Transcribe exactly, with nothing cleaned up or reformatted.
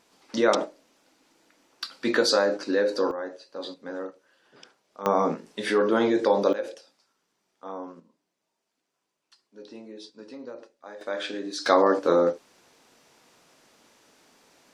Yeah, pick a side, left or right, doesn't matter. Um, if you're doing it on the left, um, the thing is, the thing that I've actually discovered uh,